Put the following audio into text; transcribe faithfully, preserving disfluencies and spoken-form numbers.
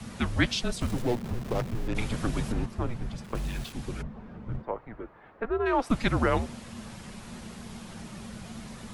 the richness or the wealth comes back in many different ways, and it's not even just financial that I'm talking about. And then I also get around